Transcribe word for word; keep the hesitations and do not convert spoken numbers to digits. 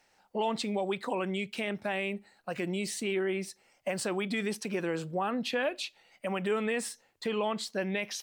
launching what we call a new campaign, like a new series. And so we do this together as one church, and we're doing this to launch the next